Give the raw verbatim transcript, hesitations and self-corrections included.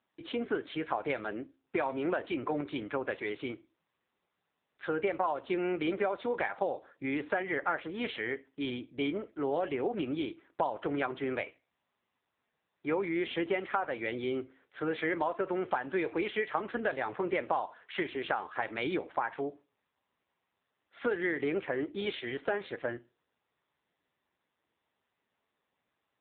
亲自起草电文，表明了进攻锦州的决心。此电报经林彪修改后，于三日二十一时以林、罗、刘名义报中央军委。由于时间差的原因，此时毛泽东反对回师长春的两封电报，事实上还没有发出。次日凌晨一时三十分，